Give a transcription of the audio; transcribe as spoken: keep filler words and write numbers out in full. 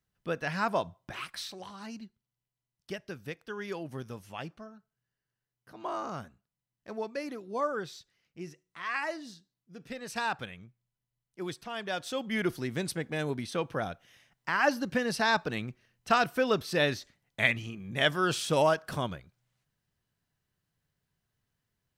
But to have a backslide, get the victory over the Viper? Come on. And what made it worse is as the pin is happening, it was timed out so beautifully, Vince McMahon will be so proud. As the pin is happening, Todd Phillips says, and he never saw it coming.